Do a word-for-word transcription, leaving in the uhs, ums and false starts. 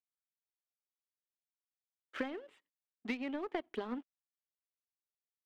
Friends, do you know that plants